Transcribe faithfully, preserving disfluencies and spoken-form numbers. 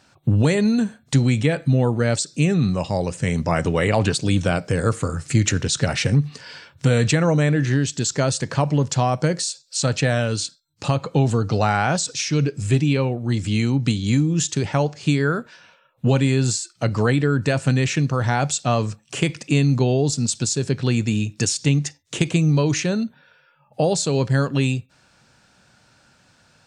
When do we get more refs in the Hall of Fame, by the way? I'll just leave that there for future discussion. The general managers discussed a couple of topics, such as puck over glass. Should video review be used to help here? What is a greater definition, perhaps, of kicked-in goals and specifically the distinct kicking motion? Also, apparently,